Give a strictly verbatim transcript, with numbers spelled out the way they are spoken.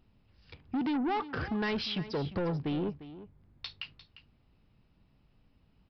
You dey work night shift on Thursday?